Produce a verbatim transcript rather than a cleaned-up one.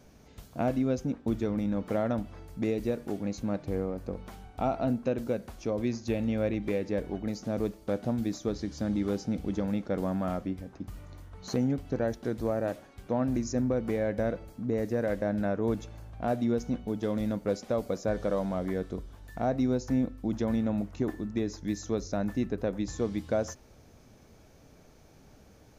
આ દિવસની ઉજવણીનો પ્રારંભ બે હજાર ઓગણીસમાં થયો હતો. આ અંતર્ગત ચોવીસ જાન્યુઆરી બે હજાર ઓગણીસના રોજ પ્રથમ વિશ્વ શિક્ષણ દિવસની ઉજવણી કરવામાં આવી હતી. સંયુક્ત રાષ્ટ્ર દ્વારા ત્રણ ડિસેમ્બર બે અઢાર બે હજાર અઢારના રોજ આ દિવસની ઉજવણીનો પ્રસ્તાવ પસાર કરવામાં આવ્યો હતો. આ દિવસની ઉજવણીનો મુખ્ય ઉદ્દેશ વિશ્વ શાંતિ તથા વિશ્વ વિકાસ